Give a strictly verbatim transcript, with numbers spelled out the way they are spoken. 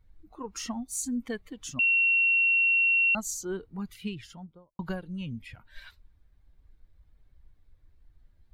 krótszą, syntetyczną, nas łatwiejszą do ogarnięcia.